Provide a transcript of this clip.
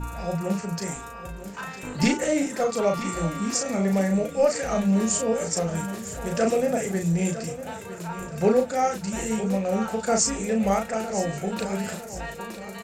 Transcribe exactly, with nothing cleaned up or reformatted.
go Bloemfontein. D A ka tswela pele go buisana le maemo otlhe a mmuso go etsa gore letamo lena e be nnete. Boloka D A Mangaung Caucus e le maatla ka go vouta ga